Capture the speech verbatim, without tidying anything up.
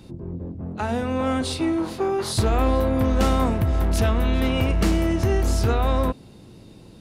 I want you for so long. Tell me, is it so?